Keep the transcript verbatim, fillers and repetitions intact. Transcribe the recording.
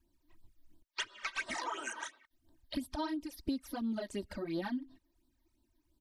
It's time to speak some native Korean.